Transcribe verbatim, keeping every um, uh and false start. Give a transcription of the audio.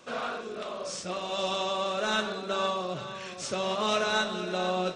سار الله سار الله